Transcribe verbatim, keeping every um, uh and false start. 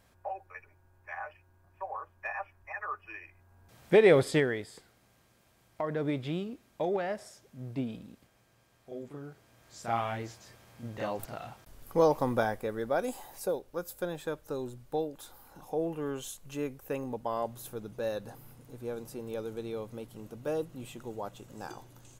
Open dash source dash energy. Video series. R W G O S D. Oversized delta. Welcome back, everybody. So let's finish up those bolt holders jig thingamabobs for the bed. If you haven't seen the other video of making the bed, you should go watch it now.